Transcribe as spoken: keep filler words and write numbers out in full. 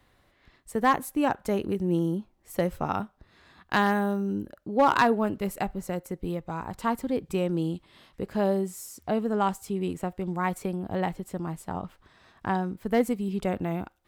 So that's the update with me so far. Um, what I want this episode to be about, I titled it Dear Me, because over the last two weeks I've been writing a letter to myself. Um, for those of you who don't know,